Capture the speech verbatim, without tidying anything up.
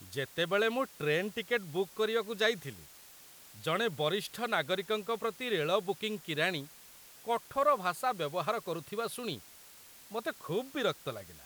ଯେତେବେଳେ ମୁଁ train ticket book କରିବାକୁ ଯାଇଥିଲି, ଜଣେ ବରିଷ୍ଠ ନାଗରିକଙ୍କ ପ୍ରତି ରେଳ ବୁକିଂ କିରାଣୀ କଠୋର ଭାଷା ବ୍ୟବହାର କରୁଥିବା ଶୁଣି ମୋତେ ଖୁବ୍ ବିରକ୍ତ ଲାଗିଲା।